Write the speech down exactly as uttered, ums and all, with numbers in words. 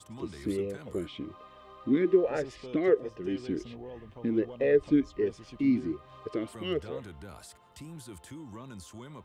to crush you. Where do I start with the research? And the answer is easy. It's our sponsor. Teams of two run and swim